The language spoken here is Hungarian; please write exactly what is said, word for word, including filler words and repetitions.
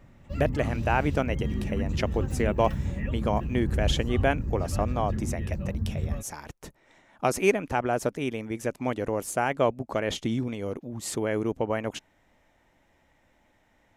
Betlehem Dávid a negyedik helyen csapott célba, míg a nők versenyében Olasz Anna a tizenkettedik helyen zárt. Az éremtáblázat élén végzett Magyarország a bukaresti junior úszó Európa-bajnokság